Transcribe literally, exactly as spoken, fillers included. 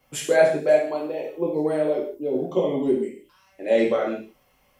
scratch the back of my neck, look around like, yo, who coming with me? And everybody